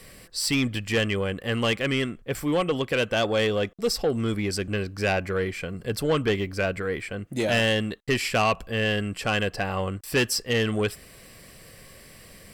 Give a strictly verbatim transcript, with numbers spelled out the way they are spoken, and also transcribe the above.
seemed genuine. And, like, I mean, if we wanted to look at it that way, like, this whole movie is an exaggeration. It's one big exaggeration. Yeah. And his shop in Chinatown fits in with